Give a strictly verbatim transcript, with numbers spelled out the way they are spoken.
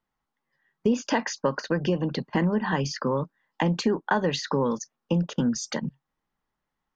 These textbooks were given to Penwood High School and two other schools in Kingston.